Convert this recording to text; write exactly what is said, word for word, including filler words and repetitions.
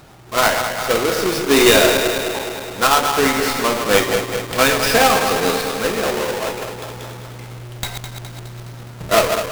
Alright, so this is the uh, non-treat smoke making. My name sounds a little, maybe a little like it. Oh,